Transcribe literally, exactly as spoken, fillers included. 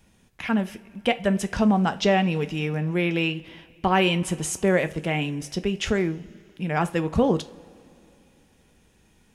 kind of get them to come on that journey with you and really buy into the spirit of the games, to be true, you know, as they were called.